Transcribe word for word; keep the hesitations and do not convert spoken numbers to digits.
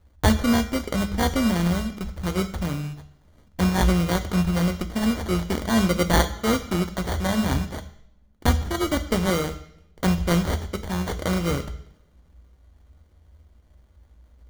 As the message in a tapping manner is covered plain, and having thus implemented the tennis is the end of about four feet of square mat, has covered up the hair and finished the cast and wig.